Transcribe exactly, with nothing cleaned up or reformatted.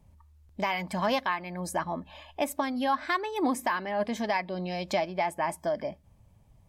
در انتهای قرن نوزدهم اسپانیا همه مستعمراتش رو در دنیای جدید از دست داده.